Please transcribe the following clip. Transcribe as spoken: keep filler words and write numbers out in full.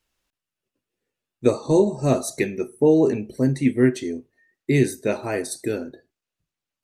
The whole husk in the full and plenty virtue is the highest good.